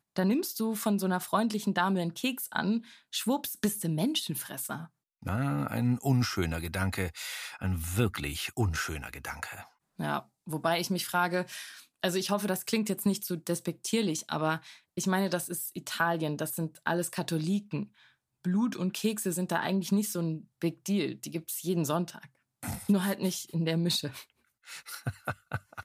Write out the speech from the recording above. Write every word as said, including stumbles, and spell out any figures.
Da nimmst du von so einer freundlichen Dame einen Keks an, schwupps, bist du Menschenfresser. Na, ein unschöner Gedanke, ein wirklich unschöner Gedanke. Ja, wobei ich mich frage, also ich hoffe, das klingt jetzt nicht so despektierlich, aber ich meine, das ist Italien, das sind alles Katholiken. Blut und Kekse sind da eigentlich nicht so ein Big Deal, die gibt's jeden Sonntag. Nur halt nicht in der Mische.